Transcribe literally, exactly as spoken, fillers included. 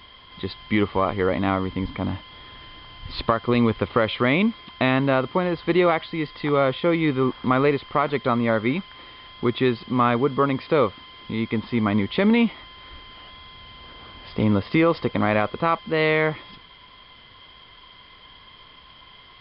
just beautiful out here right now. Everything's kind of sparkling with the fresh rain. And uh, the point of this video actually is to uh, show you the, my latest project on the R V, which is my wood-burning stove. Here you can see my new chimney. Stainless steel sticking right out the top there.